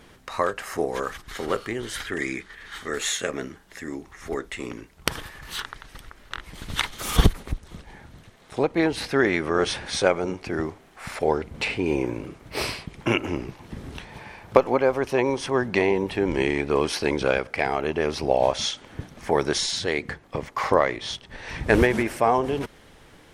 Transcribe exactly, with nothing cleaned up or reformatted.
Part four, Philippians three, verse seven through fourteen. Philippians three, verse seven through fourteen. But whatever things were gained to me, those things I have counted as loss for the sake of Christ, and may be found in